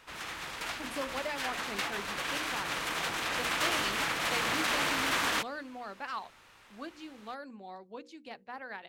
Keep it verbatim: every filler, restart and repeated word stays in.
And so what I want to encourage you to think about is the thing that you think you need to learn more about. Would you learn more? Would you get better at it?